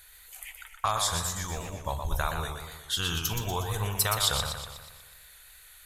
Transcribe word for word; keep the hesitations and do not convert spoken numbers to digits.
阿城区文物保护单位是中国黑龙江省